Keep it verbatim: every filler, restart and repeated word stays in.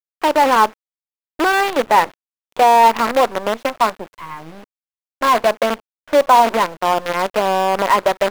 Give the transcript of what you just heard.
ใครจะรับไม่แต่แกทั้งหมดมันไม่ใช่ความผิดฉันมันอาจจะเป็นคือตอนอย่างตอนนี้แกมันอาจจะเป็น